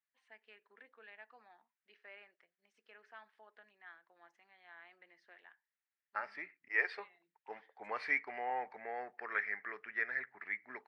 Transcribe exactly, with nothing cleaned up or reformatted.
que el currículo era como diferente, ni siquiera usaban fotos ni nada, como hacen allá en Venezuela. Ah, sí, ¿y eso? Sí. ¿Cómo, cómo así? ¿Cómo, cómo, por ejemplo, tú llenas el currículo?